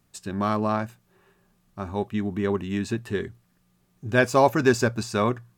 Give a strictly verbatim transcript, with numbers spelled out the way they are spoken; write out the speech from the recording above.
in my life. I hope you will be able to use it too. That's all for this episode.